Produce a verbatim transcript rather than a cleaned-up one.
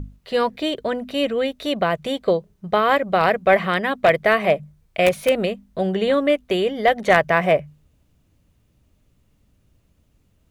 क्योंकि उनकी रुई की बाती को, बार बार बढ़ाना पड़ता है, ऐसे में, उंगलियों में तेल लग जाता है।